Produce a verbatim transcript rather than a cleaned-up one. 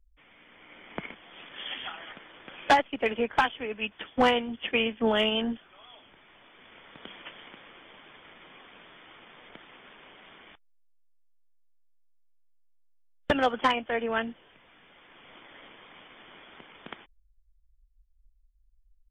S C thirty-three, crash rate would be Twin Trees Lane. Seminole Battalion thirty-one.